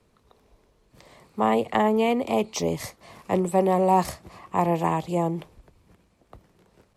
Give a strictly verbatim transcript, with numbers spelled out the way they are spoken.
Mae angen edrych yn fanylach ar yr arian.